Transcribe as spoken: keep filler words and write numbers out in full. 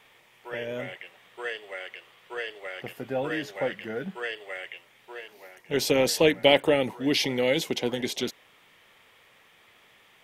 Brain and wagon, brain wagon, brain wagon. The fidelity brain is quite wagon, good. Brain wagon, brain wagon. There's a slight background whooshing noise, which I think is just